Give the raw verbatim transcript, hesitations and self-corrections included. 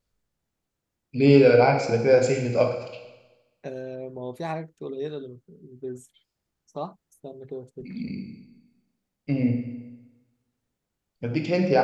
ليه؟ ده بالعكس، ده كده سهلت اكتر. آه ما هو في حاجات قليلة اللي بتبذر. صح؟ استنى كده افتكر. امم اديك هنت